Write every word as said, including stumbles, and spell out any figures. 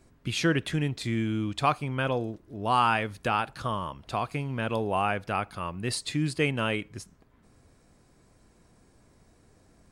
be sure to tune into talking metal live dot com. talking metal live dot com. This Tuesday night, this